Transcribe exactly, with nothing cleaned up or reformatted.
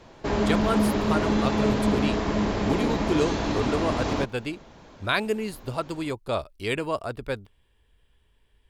Japan స్థానం ఆక్రమించుకుని, ముడి ఉక్కులో రెండవ అతిపెద్దది, మాంగనీస్ ధాతువు యొక్క ఏడవ అతిపెద్ద